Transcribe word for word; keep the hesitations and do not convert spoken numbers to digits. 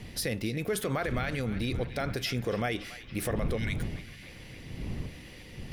Senti, in questo mare magnum di ottantacinque ormai di formatomi